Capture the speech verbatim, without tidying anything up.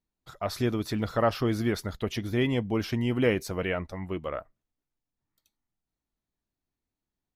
а следовательно хорошо известных точек зрения больше не является вариантом выбора.